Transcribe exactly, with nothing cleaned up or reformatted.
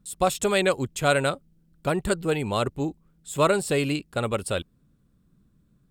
స్పష్టమైన ఉచ్ఛారణ, కంఠధ్వని మార్పు, స్వరం శైలి కనబరచాలి.